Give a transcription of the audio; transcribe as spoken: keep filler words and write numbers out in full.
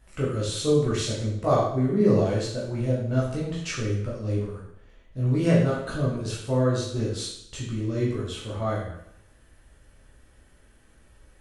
After a sober second thought, we realized that we had nothing to trade but labor, and we had not come as far as this to be laborers for hire.